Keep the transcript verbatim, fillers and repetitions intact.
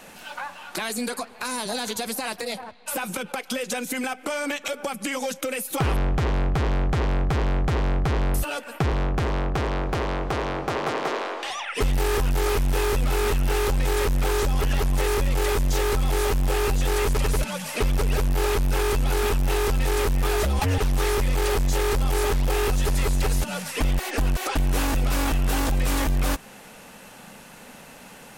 La résine de quoi? Ah là là, j'ai déjà vu ça à la télé. Ça veut pas que les jeunes fument la peur, mais eux boivent du rouge tous les soirs. Salope.